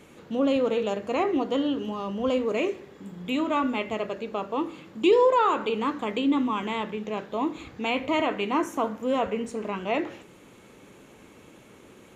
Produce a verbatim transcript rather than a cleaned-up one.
மூளை உரையில் இருக்கிற முதல் மூளை உரை டியூரா மேட்டரை பற்றி பார்ப்போம். டியூரா அப்படின்னா கடினமான அப்படின்ற அர்த்தம், மேட்டர் அப்படின்னா சவ்வு அப்படின்னு சொல்கிறாங்க.